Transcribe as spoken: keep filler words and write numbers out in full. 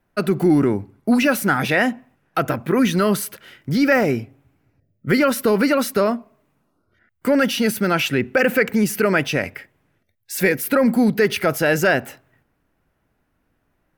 A tu kůru. Úžasná, že? A ta pružnost. Dívej. Viděl jsi to, viděl jsi to? Konečně jsme našli perfektní stromeček. svět stromků tečka cé zet